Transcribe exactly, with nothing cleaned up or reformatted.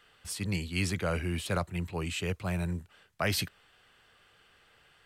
Sydney years ago who set up an employee share plan and basically